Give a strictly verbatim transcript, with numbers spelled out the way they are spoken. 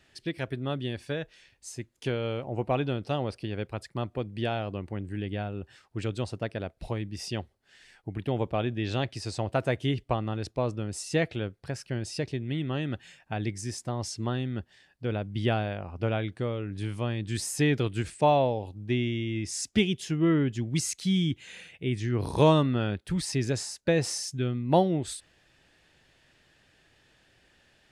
Explique rapidement bien fait, c'est qu'on va parler d'un temps où est-ce qu'il n'y avait pratiquement pas de bière d'un point de vue légal. Aujourd'hui, on s'attaque à la prohibition. Ou plutôt, on va parler des gens qui se sont attaqués pendant l'espace d'un siècle, presque un siècle et demi même, à l'existence même de la bière, de l'alcool, du vin, du cidre, du fort, des spiritueux, du whisky et du rhum, toutes ces espèces de monstres